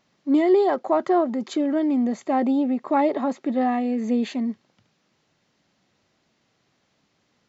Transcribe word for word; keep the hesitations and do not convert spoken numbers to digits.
Nearly a quarter of the children in the study required hospitalisation.